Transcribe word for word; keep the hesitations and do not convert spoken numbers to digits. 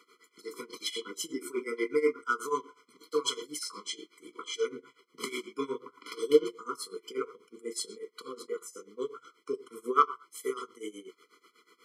queste state sistematiche fu che même avant le temps jadis quand j'étais jeune, des bons ronds hein, sur lesquels on pouvait se mettre transversalement pour pouvoir faire des